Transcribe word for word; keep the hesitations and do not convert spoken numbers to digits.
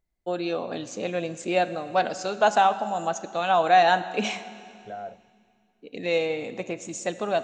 purgatorio, el cielo, el infierno. Bueno, eso es basado como más que todo en la obra de Dante, Claro. de, de que existe el purgatorio